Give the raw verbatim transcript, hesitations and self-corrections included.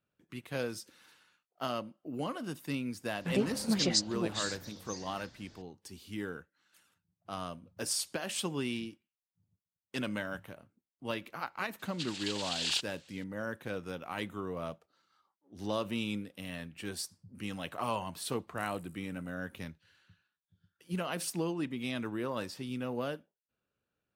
because um, one of the things that, and this is going to be really hard, I think, for a lot of people to hear, um, especially in America. Like, I, I've come to realize that the America that I grew up loving and just being like, oh, I'm so proud to be an American. You know, I've slowly began to realize, hey, you know what?